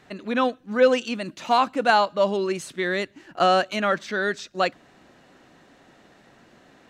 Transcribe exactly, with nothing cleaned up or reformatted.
And we don't really even talk about the Holy Spirit uh, in our church like